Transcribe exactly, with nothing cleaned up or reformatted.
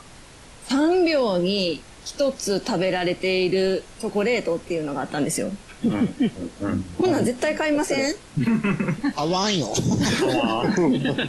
さんびょうにひとつ食べられているチョコレートっていうのがあったんですよ。うんうん、こんなん絶対買いません？合わんよ。